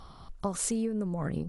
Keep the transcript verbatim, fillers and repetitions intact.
I'll see you in the morning.